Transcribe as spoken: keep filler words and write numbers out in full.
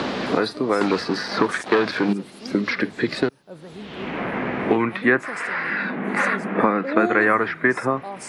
Weißt du, weil das ist so viel Geld für ein, für ein Stück Pixel. Und jetzt, ein paar, zwei, drei Jahre später,